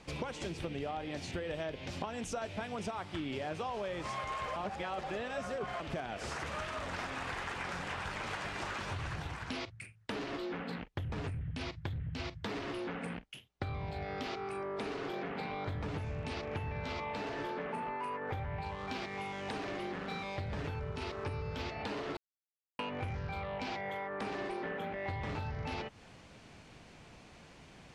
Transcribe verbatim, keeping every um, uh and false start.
Questions from the audience straight ahead on Inside Penguins Hockey. As always, Hockey Out this is Comcast.